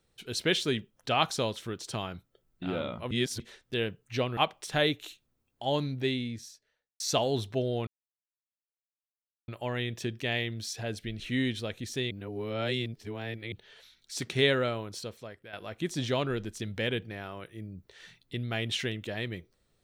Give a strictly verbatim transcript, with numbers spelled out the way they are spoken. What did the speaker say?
especially Dark Souls for its time. Yeah. Um, obviously, the genre uptake on these Soulsborne oriented games has been huge. Like you're seeing Noah into and Sekiro and stuff like that. Like it's a genre that's embedded now in in mainstream gaming.